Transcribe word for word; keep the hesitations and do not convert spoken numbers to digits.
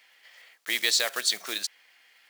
Previous efforts included